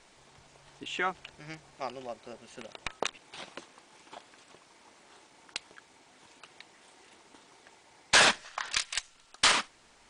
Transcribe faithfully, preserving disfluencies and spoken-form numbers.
Еще? Угу. А, ну ладно, тогда сюда.